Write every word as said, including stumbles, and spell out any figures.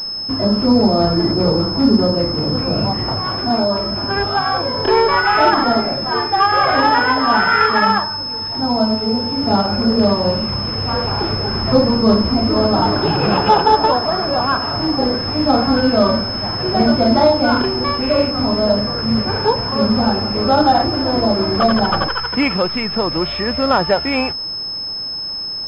我说我有四十多个角色，那我非常的非常的那我觉得至少是有都不过太多了，就是至少是有很简单一点十个不同的形象，古装的、现代的、民间的，一口气凑足十尊蜡像，并